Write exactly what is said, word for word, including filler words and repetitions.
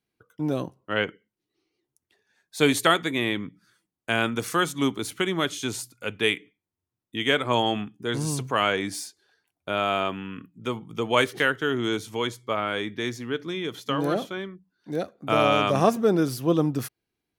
No. Right. So you start the game, and the first loop is pretty much just a date. You get home, there's mm. a surprise. Um, the the wife character, who is voiced by Daisy Ridley of Star yeah. Wars fame. Yeah. The, um, the husband is Willem Dafoe.